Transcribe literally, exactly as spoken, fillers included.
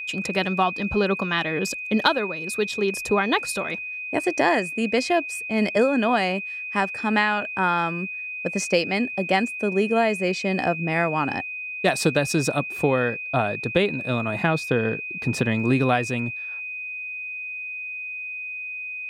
to get involved in political matters in other ways, which leads to our next story. Yes, it does. The bishops in Illinois have come out um, with a statement against the legalization of marijuana. Yeah, so this is up for uh, debate in the Illinois House. They're considering legalizing